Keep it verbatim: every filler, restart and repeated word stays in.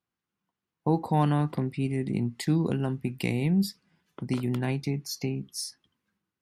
O'Connor competed in two Olympic Games for the United States.